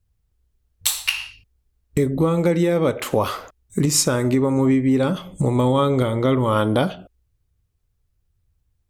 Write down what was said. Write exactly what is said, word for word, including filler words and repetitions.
Eggwanga ly'Abatwa lisangibwa mu bibira mu mawanga nga Rwanda,